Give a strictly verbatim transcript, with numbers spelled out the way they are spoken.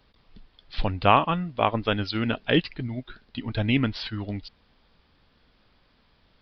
Von da an waren seine Söhne alt genug, die Unternehmensführung